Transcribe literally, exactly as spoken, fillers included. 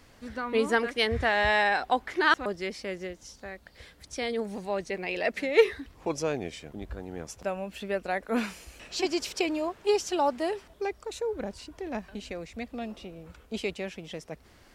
W domu, mieć zamknięte tak. okna, w wodzie siedzieć, tak, w cieniu, w wodzie najlepiej. Chłodzenie się, unikanie miasta. W domu przy wiatraku. Siedzieć w cieniu, jeść lody. Lekko się ubrać i tyle. I się uśmiechnąć i, i się cieszyć, że jest tak